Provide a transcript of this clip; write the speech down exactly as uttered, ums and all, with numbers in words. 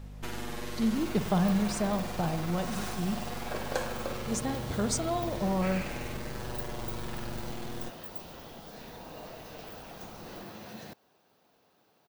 Do you define yourself by what you eat? Is that personal or...